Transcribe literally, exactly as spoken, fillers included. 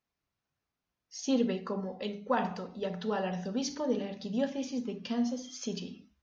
Sirve como el cuarto y actual arzobispo de la Arquidiócesis de Kansas City.